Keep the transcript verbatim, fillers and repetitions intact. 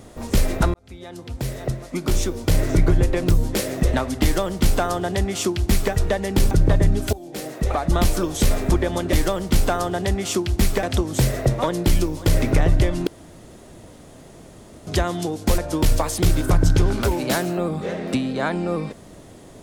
I'm a piano. We go show, we go let them know. Now we dey run the town and any show we got than any than any foe. Bad man flows, put them on the run the town and any show we got those on the low. The girl them Jamo, collect pass me the fatty jumbo. Piano, piano.